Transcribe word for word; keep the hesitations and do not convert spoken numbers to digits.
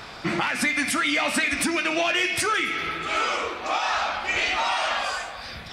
I say the three, y'all say the two, and the one in three. Two, one, keep on.